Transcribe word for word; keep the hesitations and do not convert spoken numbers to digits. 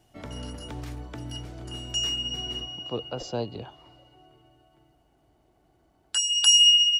в осаде.